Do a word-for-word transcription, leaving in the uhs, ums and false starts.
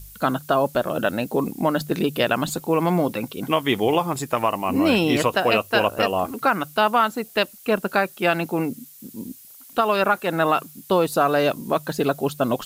kannattaa operoida, niin kuin monesti liike-elämässä kuulemma muutenkin. No vivullahan sitä varmaan noin niin, isot että, pojat että, tuolla pelaa. Kannattaa vaan sitten kerta kaikkiaan niin kuin taloja rakennella toisaalle ja vaikka sillä kustannuksella,